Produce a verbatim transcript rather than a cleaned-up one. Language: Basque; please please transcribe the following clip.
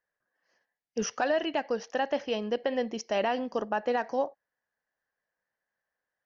Euskal Herrirako estrategia independentista eraginkor baterako